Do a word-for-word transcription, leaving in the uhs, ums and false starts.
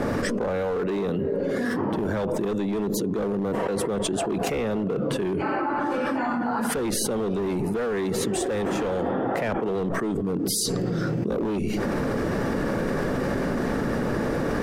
first priority, and to help the other units of government as much as we can, but to face some of the very substantial capital improvements that we